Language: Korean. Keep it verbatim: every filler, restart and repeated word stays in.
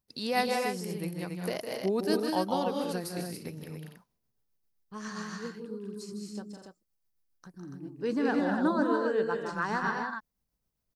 이해할 수 있는 능력 대 모든 언어를 구사할 수 있는 능력이요. 아, 이것도 진짜 가능하네. 왜냐면 언어를 막 다양한